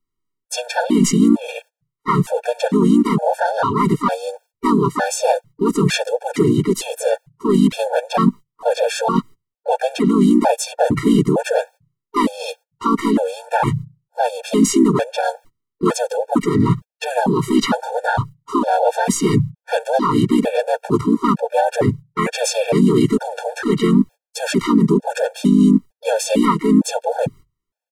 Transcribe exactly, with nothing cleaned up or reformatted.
经常练习英语，到处跟着录音带模仿老外的发音，但我发现我总是读不准一个句子或一篇文章，或者说我跟着录音带基本可以读准，但一抛开录音带，那一篇新的文章我就读不准了，这让我非常苦恼。后来我发现很多老一辈的人的普通话不标准，而这些人有一个共同特征，就是他们读不准拼音，有些压根就不会。